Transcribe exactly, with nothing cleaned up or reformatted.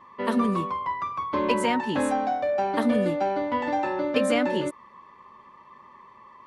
Harmonie. Exam piece. Harmonie. Exam piece.